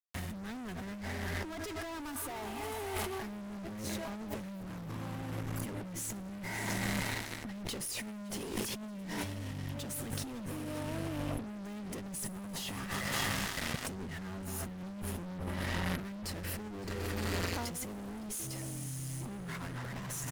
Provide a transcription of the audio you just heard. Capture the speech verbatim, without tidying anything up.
What did Grandma say? I remember all very well. It was summer. I just turned eighteen, just like you. We lived in a small shack. Didn't have money for rent or food, to say the least. We were hard pressed.